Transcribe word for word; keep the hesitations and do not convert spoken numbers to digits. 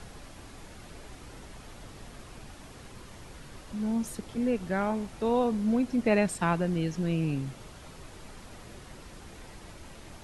Nossa, que legal. Tô muito interessada mesmo em